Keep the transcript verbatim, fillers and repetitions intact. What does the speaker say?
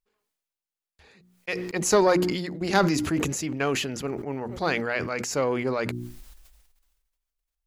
And, and so, like, we have these preconceived notions when, when we're playing, right? Like, so you're like,